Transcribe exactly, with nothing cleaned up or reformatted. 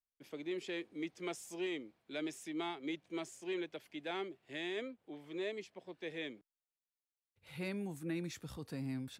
מפקדים שמתמסרים למשימה, מתמסרים לתפקידם, הם ובני משפחותיהם. הם ובני משפחותיהם,